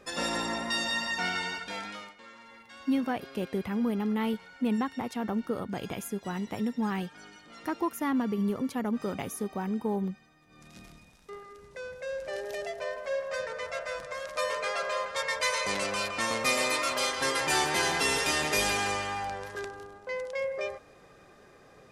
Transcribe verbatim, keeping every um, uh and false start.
Như vậy, kể từ tháng mười năm nay, miền Bắc đã cho đóng cửa bảy đại sứ quán tại nước ngoài. Các quốc gia mà Bình Nhưỡng cho đóng cửa đại sứ quán gồm